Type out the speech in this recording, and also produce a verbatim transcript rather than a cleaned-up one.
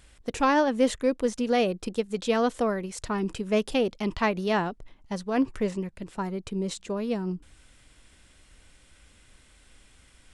The trial of this group was delayed to give the jail authorities time to vacate and tidy up, as one prisoner confided to Miss Joy Young.